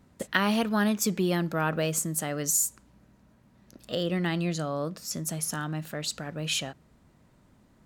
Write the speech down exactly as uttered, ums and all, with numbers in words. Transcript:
I had wanted to be on Broadway since I was eight or nine years old, since I saw my first Broadway show.